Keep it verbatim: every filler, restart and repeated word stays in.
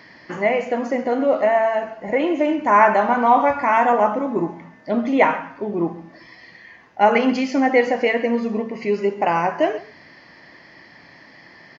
Né? Estamos tentando uh, reinventar, dar uma nova cara lá para o grupo, ampliar o grupo. Além disso, na terça-feira temos o grupo Fios de Prata.